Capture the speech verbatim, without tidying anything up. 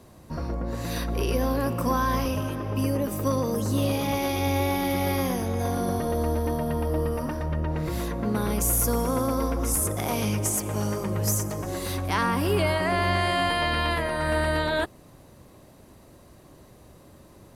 You're quite beautiful, yellow. My soul's exposed. I am.